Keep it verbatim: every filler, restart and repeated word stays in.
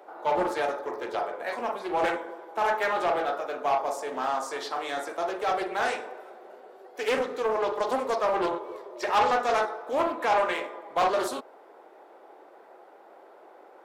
কবর জিয়ারত করতে যাবেন না। এখন আপনি যদি বলেন তারা কেন যাবে না, তাদের বাপ আছে, মা আছে, স্বামী আছে, তাদের কি আবেগ নাই? তো এর উত্তর হলো, প্রথম কথা হলো যে আল্লাহ তাআলা কোন কারণে বা আল্লাহ রাসূল